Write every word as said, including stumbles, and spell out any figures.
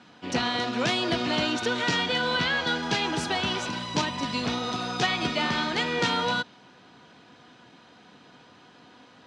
Time to rain the place to hide you in a famous space. What to do when you're down in the